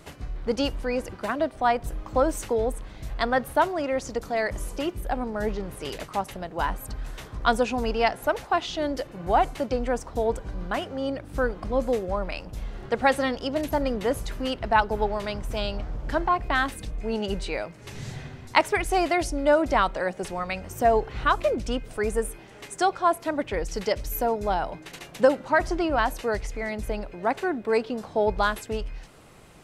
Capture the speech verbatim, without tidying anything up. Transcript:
The deep freeze grounded flights, closed schools, and led some leaders to declare states of emergency across the Midwest. On social media, some questioned what the dangerous cold might mean for global warming. The president even sending this tweet about global warming saying, "Come back fast, we need you." Experts say there's no doubt the Earth is warming, so how can deep freezes still cause temperatures to dip so low? Though parts of the U S were experiencing record-breaking cold last week,